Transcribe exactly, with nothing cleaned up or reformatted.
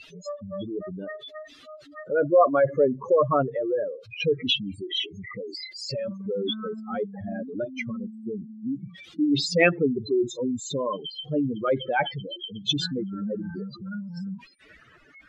video of that. And I brought my friend Korhan Erel, Turkish musician who plays samplers, plays iPad, electronic things. We, we were sampling the Byrds' own songs, playing them right back to them, and it just made the night and day.